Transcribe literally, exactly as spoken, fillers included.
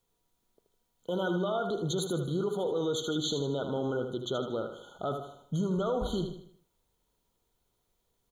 And I loved just a beautiful illustration in that moment of the juggler, of, you know, he